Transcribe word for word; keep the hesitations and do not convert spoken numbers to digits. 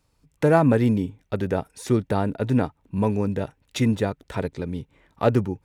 ꯇꯔꯥꯃꯔꯤꯅꯤ ꯑꯗꯨꯗ ꯁꯨꯜꯇꯥꯟ ꯑꯗꯨꯅ ꯃꯉꯣꯟꯗ ꯆꯤꯟꯖꯥꯛ ꯊꯥꯔꯛꯂꯝꯃꯤ ꯑꯗꯨꯕꯨ